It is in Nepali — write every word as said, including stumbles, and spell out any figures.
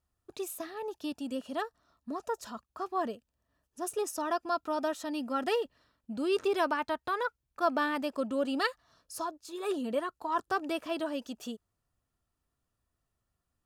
एउटी सानी केटी देखेर म त छक्क परेँ जसले सडकमा प्रदर्शनी गर्दै दुईतिरबाट टनक्क बाँधेको डोरीमा सजिलै हिँडेर करतब देखाइरहेकी थिई।